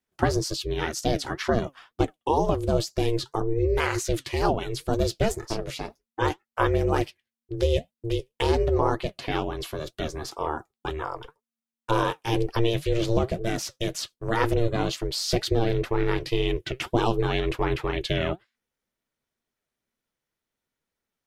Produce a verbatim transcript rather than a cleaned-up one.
prison system in the United States are true, but all of those things are massive tailwinds for this business. one hundred percent. Right? I mean, like, the the end market tailwinds for this business are phenomenal. Uh, and, I mean, if you just look at this, its revenue goes from six million dollars in twenty nineteen to twelve million dollars in twenty twenty-two.